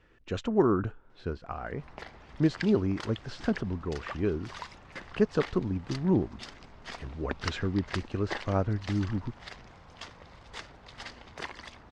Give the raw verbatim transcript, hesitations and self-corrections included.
"Just a word," says I. Miss Neelie, like the sensible girl she is, gets up to leave the room. And what does her ridiculous father do?